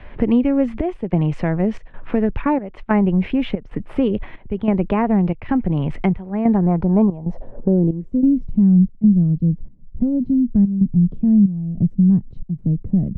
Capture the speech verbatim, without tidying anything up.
But neither was this of any service, for the pirates, finding few ships at sea, began to gather into companies and to land on their dominions, ruining cities, towns, and villages, pillaging, burning, and carrying away as much as they could.